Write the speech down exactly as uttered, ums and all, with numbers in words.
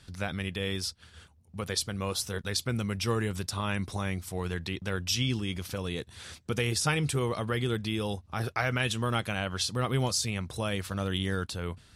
that many days, but they spend most their they spend the majority of the time playing for their D, their G League affiliate. But they sign him to a, a regular deal. I, I imagine we're not going to ever we're not, we won't see him play for another year or two.